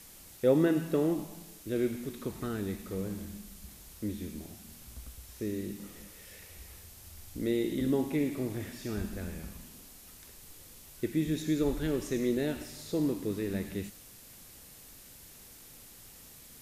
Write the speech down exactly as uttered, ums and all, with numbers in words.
Et en même temps, j'avais beaucoup de copains à l'école, musulmans. C'est... Mais il manquait une conversion intérieure. Et puis je suis entré au séminaire sans me poser la question.